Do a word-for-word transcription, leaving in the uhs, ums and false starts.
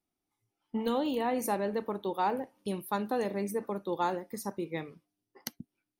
No hi ha Isabel de Portugal, infanta de reis de Portugal, que sapiguem.